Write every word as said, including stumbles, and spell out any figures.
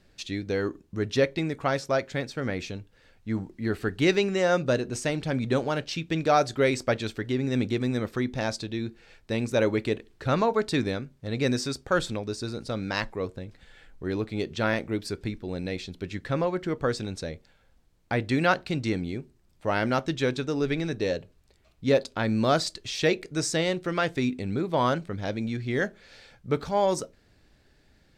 you. They're rejecting the Christ-like transformation. You, you're forgiving them, but at the same time, you don't want to cheapen God's grace by just forgiving them and giving them a free pass to do things that are wicked. Come over to them. And again, this is personal. This isn't some macro thing where you're looking at giant groups of people and nations. But you come over to a person and say, I do not condemn you, for I am not the judge of the living and the dead. Yet I must shake the sand from my feet and move on from having you here, because